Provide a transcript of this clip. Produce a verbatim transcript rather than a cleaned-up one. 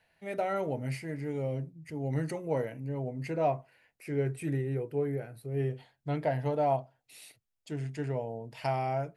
因为当然我们是这个这我们是中国人，这个我们知道这个距离有多远，所以能感受到就是这种他